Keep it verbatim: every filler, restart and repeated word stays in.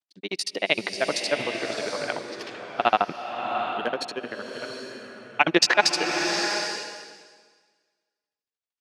to be staying, because that was several years ago now. Um, yeah, it's in here. Yeah. I'm disgusted.